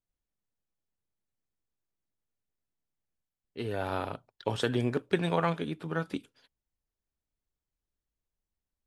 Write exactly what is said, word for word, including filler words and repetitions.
Ya, gak usah dianggepin nih orang kayak gitu berarti.